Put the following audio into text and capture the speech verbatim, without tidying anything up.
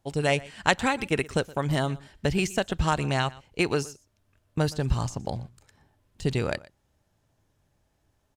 today. I tried to get a clip from him, but he's such a potty mouth. It was most impossible to do it.